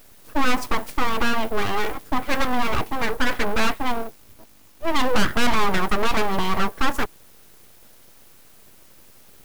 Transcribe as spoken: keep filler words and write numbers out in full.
เพื่อชดเชยได้ไหมอ่ะคือถ้ามันมีอะไรที่น้ำตาทำได้ที่มันที่มันบอกว่าเราเราจะไม่รังแกเราก็